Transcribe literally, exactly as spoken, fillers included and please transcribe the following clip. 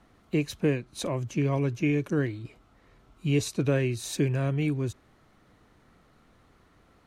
Experts of geology agree. Yesterday's tsunami was